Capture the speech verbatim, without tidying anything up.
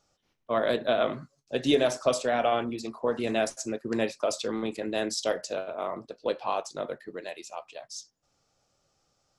or a, um, a D N S cluster add-on using core D N S in the Kubernetes cluster, and we can then start to um, deploy pods and other Kubernetes objects.